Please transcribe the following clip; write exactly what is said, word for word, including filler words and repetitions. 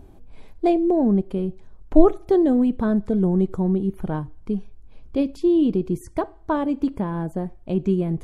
Le monache portano i pantaloni come i frati, decide di scappare di casa e di entrare